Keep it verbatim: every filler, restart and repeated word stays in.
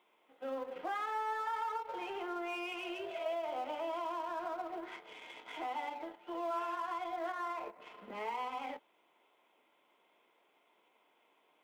So proudly we hailed at the twilight.